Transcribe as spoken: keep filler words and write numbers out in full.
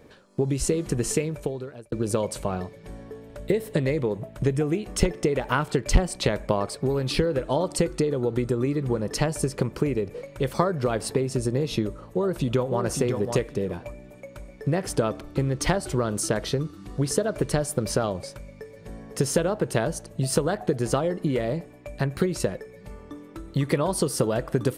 will be saved to the same folder as the results file. If enabled, the Delete Tick Data After Test checkbox will ensure that all tick data will be deleted when a test is completed if hard drive space is an issue or if you don't want to save the tick data. Next up, in the Test Run section, we set up the tests themselves. To set up a test, you select the desired E A and preset. You can also select the default